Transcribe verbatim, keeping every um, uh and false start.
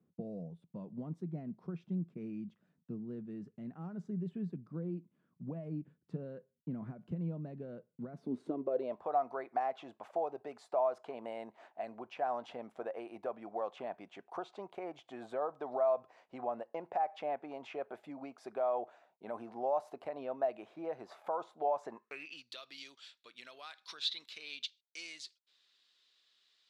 balls. But once again, Christian Cage delivers. And honestly, this was a great way to, you know, have Kenny Omega wrestle somebody and put on great matches before the big stars came in and would challenge him for the A E W World Championship. Christian Cage deserved the rub. He won the Impact Championship a few weeks ago. You know, he lost to Kenny Omega here, his first loss in A E W. But you know what? Christian Cage is